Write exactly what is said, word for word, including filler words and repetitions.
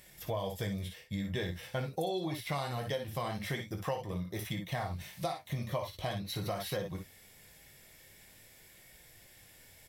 twelve things you do. And always try and identify and treat the problem if you can. That can cost pence, as I said, with